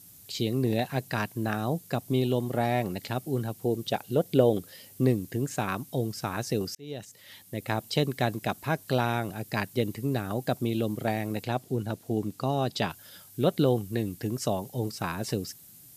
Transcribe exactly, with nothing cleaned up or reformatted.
เฉียงเหนืออากาศหนาวกับมีลมแรงนะครับอุณหภูมิจะลดลง หนึ่งถึงสาม องศาเซลเซียสนะครับเช่นกันกับภาคกลางอากาศเย็นถึงหนาวกับมีลมแรงนะครับอุณหภูมิก็จะลดลง หนึ่งถึงสอง องศาเซลเซียส